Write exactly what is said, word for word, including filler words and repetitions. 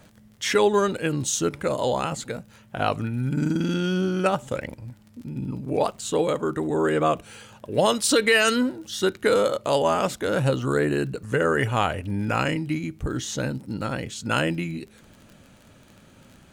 Children in Sitka, Alaska have nothing whatsoever to worry about. Once again, Sitka, Alaska has rated very high, ninety percent nice. ninety